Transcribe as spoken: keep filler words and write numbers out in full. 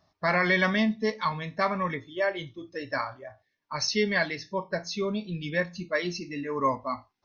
Parallelamente aumentavano le filiali in tutta Italia, assieme alle esportazioni in diversi paesi dell'Europa.